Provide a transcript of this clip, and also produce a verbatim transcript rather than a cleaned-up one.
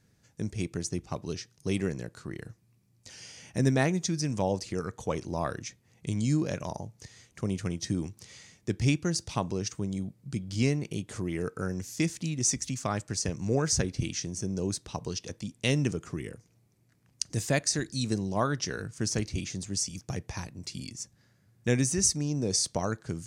than papers they publish later in their career. And the magnitudes involved here are quite large. In Yu et al., twenty twenty-two, the papers published when you begin a career earn fifty to sixty-five percent more citations than those published at the end of a career. The effects are even larger for citations received by patentees. Now, does this mean the spark of